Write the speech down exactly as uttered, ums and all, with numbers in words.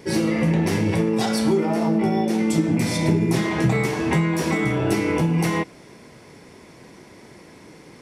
That's what I want to stay.